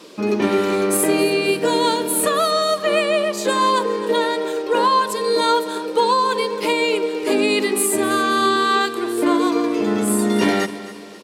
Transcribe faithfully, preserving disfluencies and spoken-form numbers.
See God's salvation plan, wrought in love, born in pain, paid in sacrifice.